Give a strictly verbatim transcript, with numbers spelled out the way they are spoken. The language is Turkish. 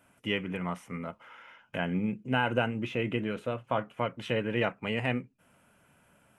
diyebilirim aslında. Yani nereden bir şey geliyorsa farklı farklı şeyleri yapmayı hem